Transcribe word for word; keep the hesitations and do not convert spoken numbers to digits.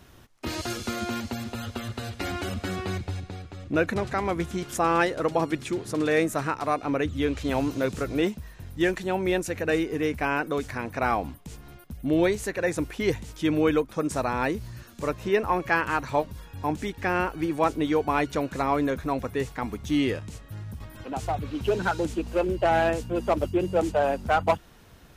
នៅក្នុងកម្មវិធីផ្សាយរបស់វិទ្យុសំឡេងសហរដ្ឋអាមេរិកយើងខ្ញុំនៅព្រឹកនេះយើងខ្ញុំមានសេចក្តីរាយការណ៍ដូចខាងក្រោមមួយសេចក្តីសម្ភាសជាមួយលោកធុនសារាយប្រធានអង្គការអាតហុកអំពីការវិវត្តនយោបាយចុងក្រោយនៅក្នុងប្រទេសកម្ពុជាគណៈបកប្រជាជនហាក់ដូចជាត្រឹមតែធ្វើសម្បទានត្រឹមតែការបោះ